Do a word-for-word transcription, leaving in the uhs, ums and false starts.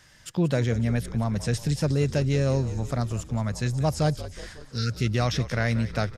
Takže v Nemecku máme cez tridsať lietadiel, vo Francúzsku máme cez dvadsať. Tie ďalšie krajiny tak